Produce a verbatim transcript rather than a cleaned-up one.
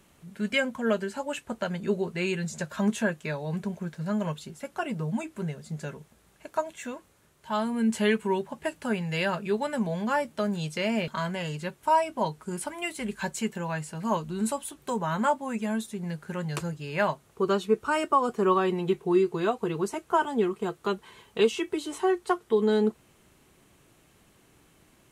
누디한 컬러들 사고 싶었다면 요거 네일은 진짜 강추할게요. 웜톤 쿨톤 상관없이. 색깔이 너무 이쁘네요, 진짜로. 핵강추. 다음은 젤 브로우 퍼펙터인데요. 요거는 뭔가 했더니 이제 안에 이제 파이버 그 섬유질이 같이 들어가 있어서 눈썹 숱도 많아 보이게 할 수 있는 그런 녀석이에요. 보다시피 파이버가 들어가 있는 게 보이고요. 그리고 색깔은 이렇게 약간 애쉬빛이 살짝 도는